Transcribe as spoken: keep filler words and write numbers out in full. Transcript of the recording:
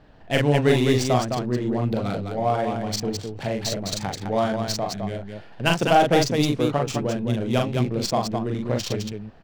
everyone really is starting to really wonder, like, why am I still paying so much tax? Why am I starting to... And that's a bad place to be for a country when, you know, young people are starting to really question